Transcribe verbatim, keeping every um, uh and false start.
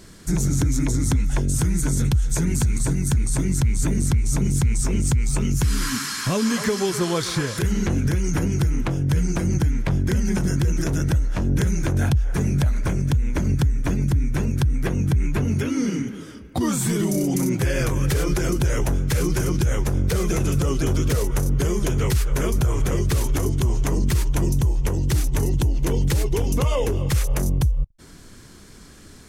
Halmika болса вообще. Көздері оның дәу, дәу, дәу, дәу, дәу, дәу, дәу, дәу, дәу, дәу, дәу, дәу, дәу,